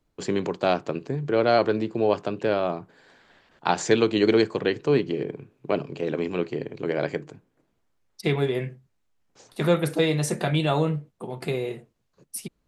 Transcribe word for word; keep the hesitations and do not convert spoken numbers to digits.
sí me importaba bastante, pero ahora aprendí como bastante a, a hacer lo que yo creo que es correcto y que, bueno, que es lo mismo lo que, lo que haga la gente. Sí, muy bien. Yo creo que estoy en ese camino aún, como que sí,